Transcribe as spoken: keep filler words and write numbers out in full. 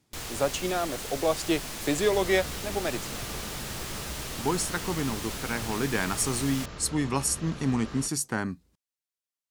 Začínáme v oblasti fyziologie nebo medicíny. Boj s rakovinou, do kterého lidé nasazují svůj vlastní imunitní systém.